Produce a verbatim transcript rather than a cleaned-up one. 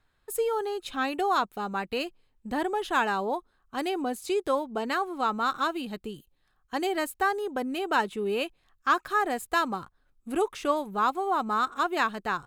પ્રવાસીઓને છાંયડો આપવા માટે ધર્મશાળાઓ અને મસ્જીદો બનાવવામાં આવી હતી અને રસ્તાની બંને બાજુએ આખા રસ્તામાં વૃક્ષો વાવવામાં આવ્યા હતા.